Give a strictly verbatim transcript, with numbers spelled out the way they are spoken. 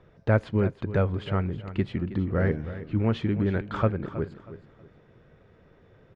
That's what the devil is trying to get you to do, right? He wants you to be in a covenant with him.